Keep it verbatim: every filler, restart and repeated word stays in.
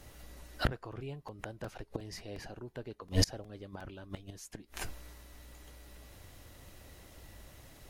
Recorrían con tanta frecuencia esa ruta que comenzaron a llamarla Main Street.